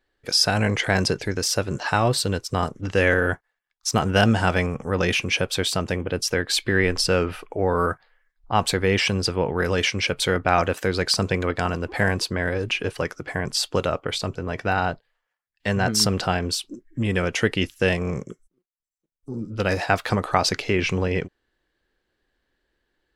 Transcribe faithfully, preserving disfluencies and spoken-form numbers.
a Saturn transit through the seventh house, and it's not their, it's not them having relationships or something, but it's their experience of or observations of what relationships are about. If there's like something going on in the parents' marriage, if like the parents split up or something like that. And that's mm-hmm. sometimes, you know, a tricky thing that I have come across occasionally.